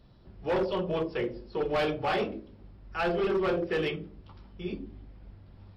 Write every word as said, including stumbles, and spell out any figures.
works on both sides. So while buying as well as while selling, he